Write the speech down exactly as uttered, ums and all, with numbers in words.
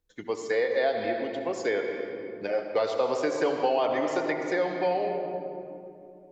que você é amigo de você, né? Eu acho que para você ser um bom amigo, você tem que ser um bom